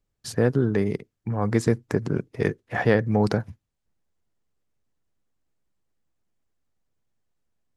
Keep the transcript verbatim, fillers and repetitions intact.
مثال لمعجزة ال- إحياء الموتى.